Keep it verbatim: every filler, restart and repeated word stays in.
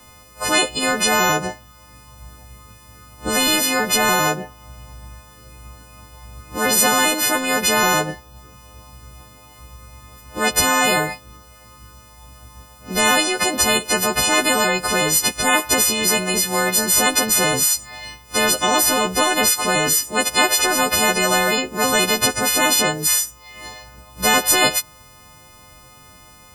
Quit your job. Leave your job. Resign from your job. Retire. Now you can take the vocabulary quiz to practice using these words and sentences. There's also a bonus quiz with extra vocabulary related to professions. That's it.